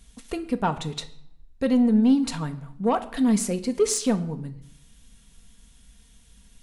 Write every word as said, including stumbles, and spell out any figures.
think about it. But in the meantime, what can I say to this young woman?